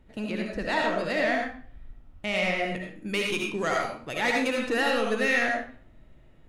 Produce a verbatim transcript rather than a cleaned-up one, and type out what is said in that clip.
can get into that over there and make it grow. Like, I can get into that over there